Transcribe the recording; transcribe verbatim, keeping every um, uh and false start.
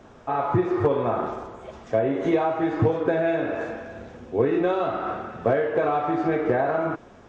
office खोलना, कई की ऑफिस खोलते हैं, वही ना बैठकर ऑफिस में कैरम